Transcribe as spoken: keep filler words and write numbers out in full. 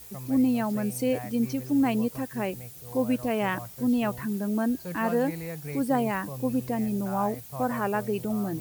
पुणेयाव मोनसे दिन्थिफुंनायनि थाखाय कविताया पुणेयाव थांदोंमोन आरो पूजाया कवितानि न'आव हरहालागै दंमोन।